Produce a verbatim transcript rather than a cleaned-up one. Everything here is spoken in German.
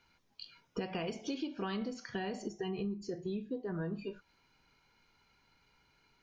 Der Geistliche Freundeskreis ist eine Initiative der Mönche